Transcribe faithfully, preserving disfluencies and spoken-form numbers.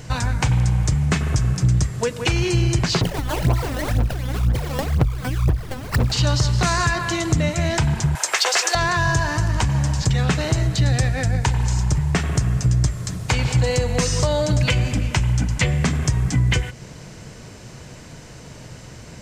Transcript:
With each just fighting men, just like scavengers. If they would only